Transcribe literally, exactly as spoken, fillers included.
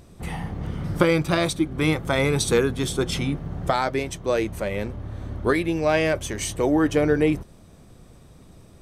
Fantastic vent fan instead of just a cheap five inch blade fan. Reading lamps, there's storage underneath.